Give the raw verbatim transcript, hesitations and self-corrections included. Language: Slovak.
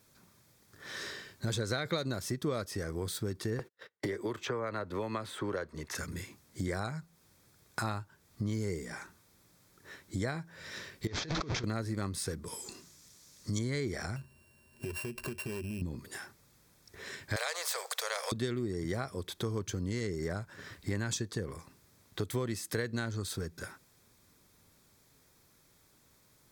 Naša základná situácia vo svete je určovaná dvoma súradnicami. Ja a nie ja. Ja je všetko, čo nazývam sebou. Nie ja je všetko, čo je mimo mňa. Hranicou, ktorá oddeluje ja od toho, čo nie je ja, je naše telo. To tvorí stred nášho sveta.